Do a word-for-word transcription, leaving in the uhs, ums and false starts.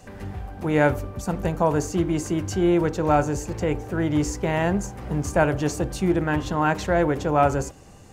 We have something called a C B C T, which allows us to take three D scans instead of just a two-dimensional X-ray, which allows us